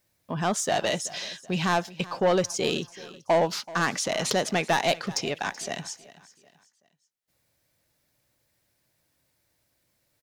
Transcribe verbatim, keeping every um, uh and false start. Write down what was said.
or health service, we have equality of access. Let's make that equity of access.